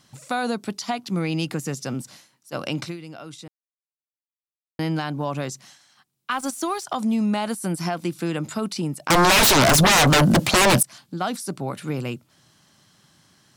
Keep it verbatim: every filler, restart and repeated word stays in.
further protect marine ecosystems, so including ocean and inland waters. As a source of new medicines, healthy food and proteins, and water as well, the, the planet's life support, really.